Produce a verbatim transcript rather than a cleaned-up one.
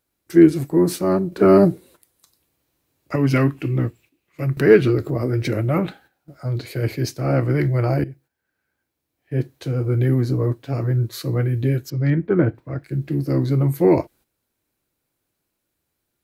trees, of course, and uh, I was out on the front page of the Carmarthen Journal, and everything when I hit uh, the news about having so many dates on the internet back in two thousand four.